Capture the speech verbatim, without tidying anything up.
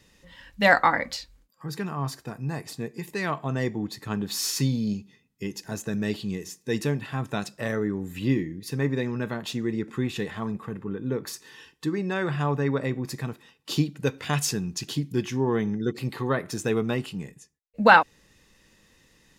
their art. I was going to ask that next. You know, if they are unable to kind of see it as they're making it, they don't have that aerial view, so maybe they will never actually really appreciate how incredible it looks. Do we know how they were able to kind of keep the pattern, to keep the drawing looking correct as they were making it? Well,